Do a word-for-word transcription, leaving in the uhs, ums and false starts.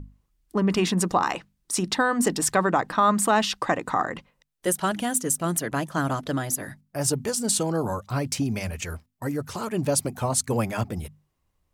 Limitations apply. See terms at discover.com slash credit card. This podcast is sponsored by Cloud Optimizer. As a business owner or I T manager, are your cloud investment costs going up and you